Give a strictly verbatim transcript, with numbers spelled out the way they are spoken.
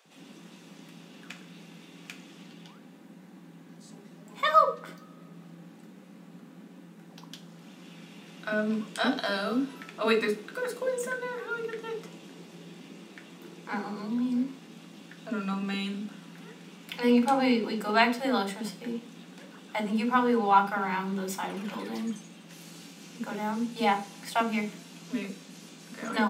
Help! Um, uh-oh. Oh wait, there's, there's coins down there? How do I get that? I don't know, man. I don't know, man. I think you probably, we go back to the electricity. I think you probably walk around the side of the building. Go down? Yeah, stop here. Wait. Okay, no.